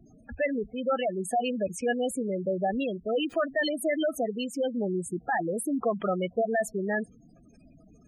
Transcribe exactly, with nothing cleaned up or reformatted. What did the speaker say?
Ha permitido realizar inversiones sin endeudamiento y fortalecer los servicios municipales sin comprometer las finanzas.